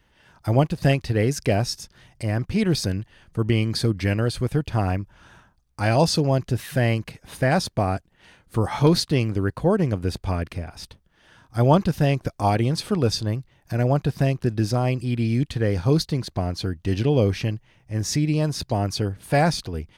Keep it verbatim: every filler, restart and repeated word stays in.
I want to thank today's guest, Ann Peterson, for being so generous with her time. I also want to thank Fastbot for hosting the recording of this podcast. I want to thank the audience for listening, and I want to thank the Design E D U Today hosting sponsor, DigitalOcean, and C D N sponsor, Fastly,